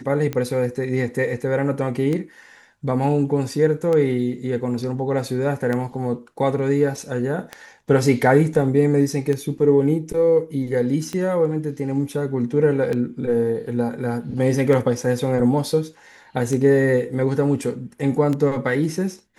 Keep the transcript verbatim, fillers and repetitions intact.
principales y por eso este, dije, este, este verano tengo que ir. Vamos a un concierto y, y a conocer un poco la ciudad. Estaremos como cuatro días allá. Pero sí, Cádiz también me dicen que es súper bonito y Galicia obviamente tiene mucha cultura. la- el- le- la- la- me dicen que los paisajes son hermosos. Así que me gusta mucho. En cuanto a países.